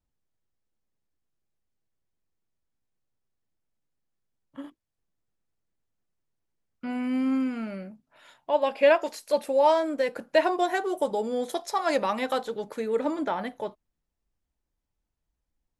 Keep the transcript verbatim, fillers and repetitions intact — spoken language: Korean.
음. 아, 나 계란국 진짜 좋아하는데 그때 한번 해보고 너무 처참하게 망해가지고 그 이후로 한 번도 안 했거든.